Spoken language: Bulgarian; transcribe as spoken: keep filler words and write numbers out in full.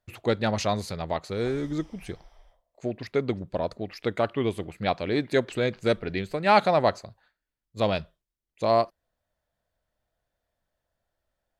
което няма шанс да се навакса, е екзекуция. Каквото ще да го правят, каквото ще както и да са го смятали, тия последните две предимства нямаха навакса. За мен. Са...